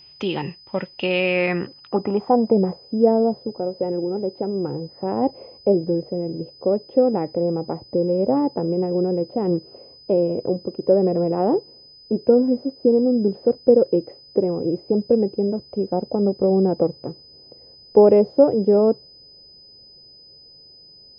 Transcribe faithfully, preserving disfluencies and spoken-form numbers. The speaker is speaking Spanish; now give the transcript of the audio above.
castigan porque utilizan demasiado azúcar, o sea, en algunos le echan manjar, el dulce del bizcocho, la crema pastelera, también algunos le echan eh, un poquito de mermelada y todos esos tienen un dulzor pero extremo y siempre me tiendo a hostigar cuando pruebo una torta. Por eso yo